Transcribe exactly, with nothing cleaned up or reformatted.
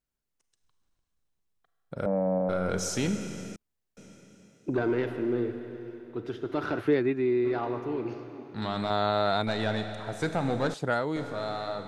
آه، الصين. ده مية في المية. كنتش تتأخر فيها، دي دي على طول. ما انا انا يعني حسيتها مباشرة قوي ف